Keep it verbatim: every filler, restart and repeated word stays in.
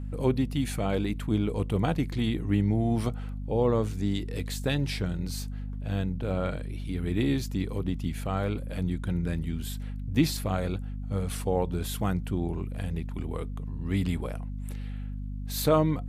O D T file, it will automatically remove all of the extensions, and uh, here it is, the O D T file, and you can then use this file uh, for the Swan tool, and it will work really well. Some